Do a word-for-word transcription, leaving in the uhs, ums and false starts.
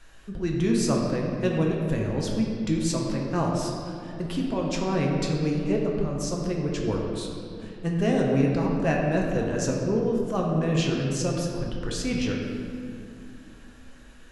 Simply do something, and when it fails, we do something else, and keep on trying till we hit upon something which works. And then we adopt that method as a rule of thumb measure in subsequent procedure.